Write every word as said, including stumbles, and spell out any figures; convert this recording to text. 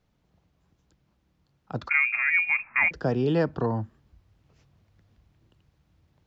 карелия про